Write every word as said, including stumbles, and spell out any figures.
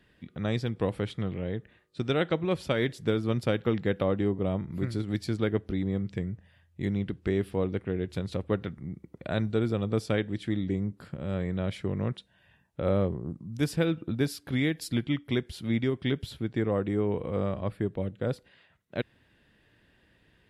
nice and professional, right? So there are a couple of sites. There's one site called Get Audiogram, which hmm. is which is like a premium thing. You need to pay for the credits and stuff. But and there is another site which we'll link uh, in our show notes. Uh, this help. This creates little clips, video clips with your audio uh, of your podcast.